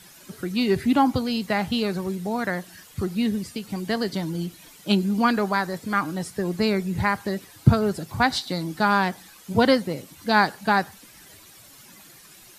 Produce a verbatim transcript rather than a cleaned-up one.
for you. If you don't believe that he is a rewarder for you who seek him diligently, and you wonder why this mountain is still there, you have to pose a question. God, what is it? God, God,